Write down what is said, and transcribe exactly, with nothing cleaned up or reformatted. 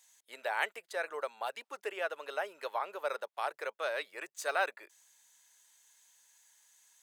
இந்த ஆன்டிக் சேர்களோட மதிப்பு தெரியாதவங்க எல்லாம் இங்க வாங்க வர்றத பார்க்கறப்ப எரிச்சலா இருக்கு.